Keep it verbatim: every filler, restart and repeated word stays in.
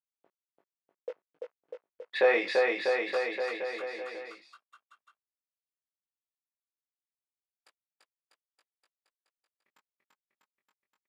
seis, seis, seis, seis, seis, seis, seis.